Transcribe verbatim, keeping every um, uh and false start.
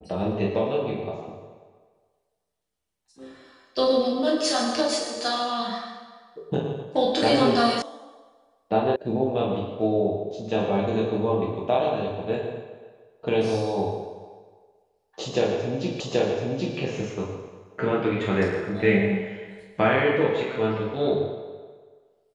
나한테 떠넘긴 거 같아. 너도 만만치 않다, 진짜. 어떻게 나는, 감당했어? 나는 그것만 믿고, 진짜 말 그대로 그것만 믿고 따라다녔거든? 그래서, 진짜 듬직, 진짜 듬직했었어. 그만두기 전에는. 근데, 음, 말도 없이 그만두고,